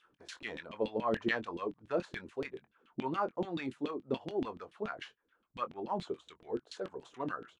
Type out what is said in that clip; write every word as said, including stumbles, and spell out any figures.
The skin of a large antelope, thus inflated, will not only float the whole of the flesh, but will also support several swimmers.